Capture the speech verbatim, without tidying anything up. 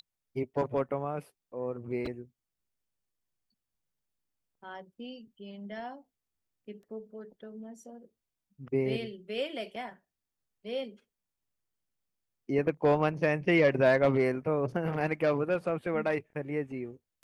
Hippopotamus और whale. हाथी, गेंडा, हिप्पोपोटामस और व्हेल। व्हेल है क्या? व्हेल। ये तो कॉमन सेंस से ही हट जाएगा व्हेल तो। मैंने क्या बोला, सबसे बड़ा स्थलीय जीव।